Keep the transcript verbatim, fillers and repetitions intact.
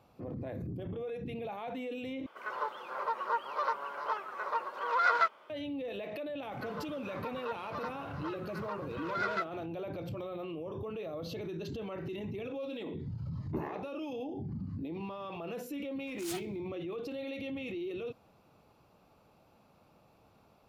ಬರ್ತಾ ಇದೆ. ಫೆಬ್ರವರಿ ತಿಂಗಳ ಆದಿಯಲ್ಲಿ ಹಿಂಗೆ ಲೆಕ್ಕನೇ ಇಲ್ಲ, ಖರ್ಚಿಗೊಂದು ಲೆಕ್ಕನೇ ಇಲ್ಲ, ಆ ಥರ ಲೆಕ್ಕ ಮಾಡೋದು. ಎಲ್ಲ ಕಡೆ ನಾನು ಹಂಗೆಲ್ಲ ಖರ್ಚು ಮಾಡೋಲ್ಲ, ನಾನು ನೋಡಿಕೊಂಡು ಅವಶ್ಯಕತೆ ಇದ್ದಷ್ಟೇ ಮಾಡ್ತೀನಿ ಅಂತ ಹೇಳ್ಬೋದು ನೀವು. ಆದರೂ ನಿಮ್ಮ ಮನಸ್ಸಿಗೆ ಮೀರಿ, ನಿಮ್ಮ ಯೋಚನೆಗಳಿಗೆ ಮೀರಿ ಎಲ್ಲೋ